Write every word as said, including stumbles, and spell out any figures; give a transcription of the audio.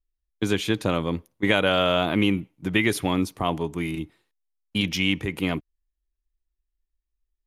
There's a shit ton of them. We got, uh, I mean, the biggest one's probably E G picking up